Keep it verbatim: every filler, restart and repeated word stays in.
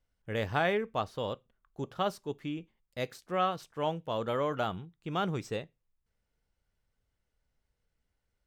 ৰেহাইৰ পাছত কোঠাছ coffee extra strong পাউদাৰৰ দাম কিমান হৈছে?